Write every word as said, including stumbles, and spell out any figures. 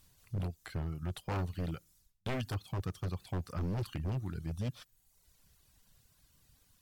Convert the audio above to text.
donc euh, le trois avril, de huit heures trente à treize heures trente à Montriond, vous l'avez dit.